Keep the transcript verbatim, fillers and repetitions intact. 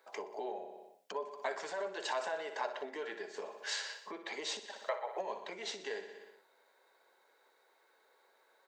없고 뭐, 아니 그 사람들 자산이 다 동결이 됐어. 그거 되게 신기하더라고. 어, 되게 신기해.